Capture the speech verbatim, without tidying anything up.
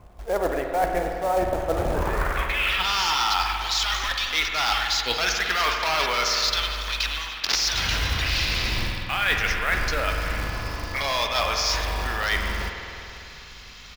Everybody back inside the Felicity. Ah, we'll start working. Eat that. Well, let's take him out with fireworks. System. We can move to seven. I just ranked up. Oh, that was great.